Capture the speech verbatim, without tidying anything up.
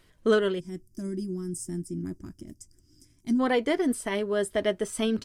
Literally had thirty-one cents in my pocket. And what I didn't say was that at the same